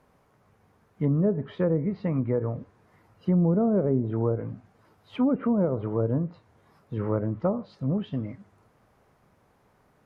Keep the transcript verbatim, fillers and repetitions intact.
Yenna deg usarag-is aneggaru: timura i ɣ-yezwaren, s wacu i ɣ-zwarent? Zwarent-aɣ s tmusni.